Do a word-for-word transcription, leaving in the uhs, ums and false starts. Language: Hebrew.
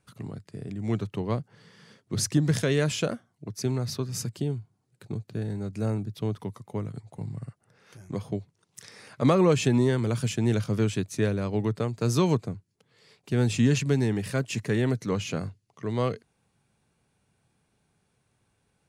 כלומר את לימוד התורה, ועוסקים בחיי השעה, רוצים לעשות עסקים, לקנות נדל"ן בצומת קוקה קולה במקום הבחור. אמר לו השני, המלאך השני לחבר שהציע להרוג אותם, תעזוב אותם, כיוון שיש ביניהם אחד שקיימת לו השעה. כלומר,